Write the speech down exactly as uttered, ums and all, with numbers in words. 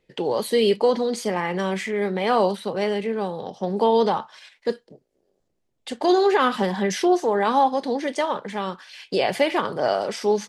多，所以沟通起来呢是没有所谓的这种鸿沟的，就就沟通上很很舒服，然后和同事交往上也非常的舒服。